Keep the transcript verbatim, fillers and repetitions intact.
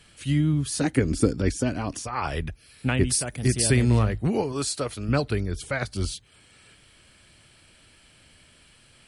few seconds that they sat outside, ninety it's, seconds, it yeah, seemed maybe. like, whoa, this stuff's melting as fast as